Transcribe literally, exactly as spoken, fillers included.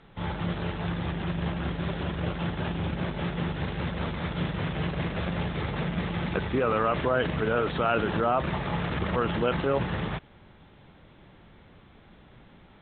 That's the other upright for the other side of the drop, the first lift hill.